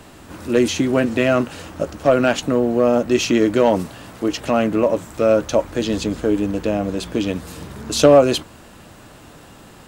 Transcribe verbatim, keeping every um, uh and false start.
At least she went down at the Pau National uh, this year gone, which claimed a lot of uh, top pigeons, including the dam of this pigeon. The soil of this